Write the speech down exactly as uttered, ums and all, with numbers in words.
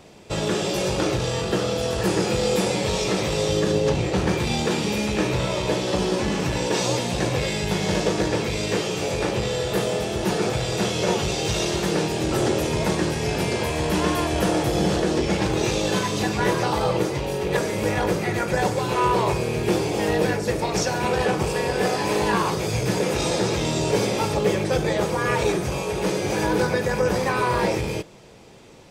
Never deny.